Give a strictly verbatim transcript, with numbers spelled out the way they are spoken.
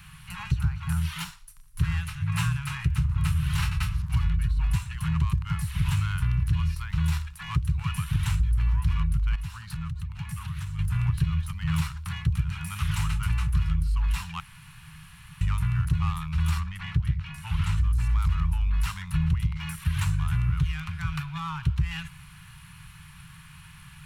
That's right, Council. There's the dynamite. What could be so appealing about this? A bed, a sink, a toilet, and room enough to take three steps in one direction and four steps in the other. And, and then, of course, that represents social life. Younger cons are immediately voted the slammer homecoming queen. My drift. Here come the ward.